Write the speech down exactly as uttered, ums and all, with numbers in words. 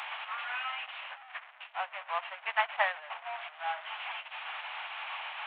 Okay, boss. Good night service.